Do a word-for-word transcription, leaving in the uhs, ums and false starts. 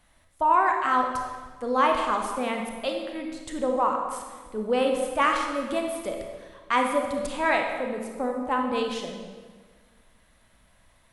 Far out, the lighthouse stands anchored to the rocks, the waves dashing against it, as if to tear it from its firm foundation.